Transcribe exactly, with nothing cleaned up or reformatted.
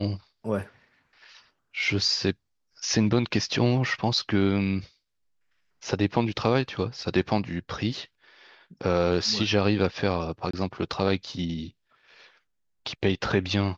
Bon, Ouais. je sais, c'est une bonne question. Je pense que hum, ça dépend du travail, tu vois. Ça dépend du prix. Euh, si Ouais. j'arrive à faire, euh, par exemple, le travail qui, qui paye très bien